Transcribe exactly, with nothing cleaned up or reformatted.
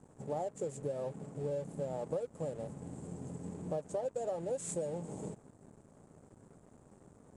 latches go with uh, brake cleaner. I've tried that on this thing.